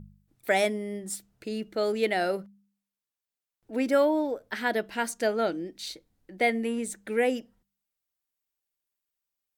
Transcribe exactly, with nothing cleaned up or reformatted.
friends, people, you know. We'd all had a pasta lunch, then these great